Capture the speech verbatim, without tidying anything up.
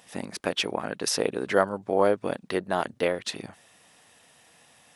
Things Pecha wanted to say to the drummer boy, but did not dare to.